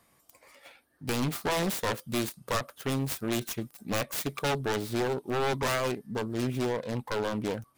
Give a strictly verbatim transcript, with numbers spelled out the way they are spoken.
The influence of these doctrines reached Mexico, Brazil, Uruguay, Bolivia, and Colombia.